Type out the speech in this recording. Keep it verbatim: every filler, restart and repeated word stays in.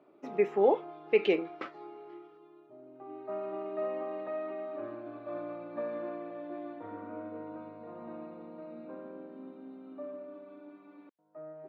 before picking.